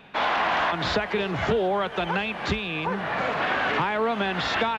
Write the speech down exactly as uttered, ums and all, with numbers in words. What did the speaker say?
On second and four at the nineteen, Hiram and Scott